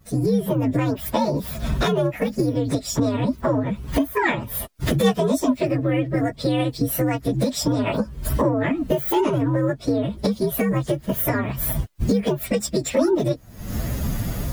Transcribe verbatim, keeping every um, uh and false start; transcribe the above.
to use in the blank space, and then click either Dictionary or Thesaurus. The definition for the word will appear if you selected Dictionary, or the synonym will appear if you selected Thesaurus. You can switch between the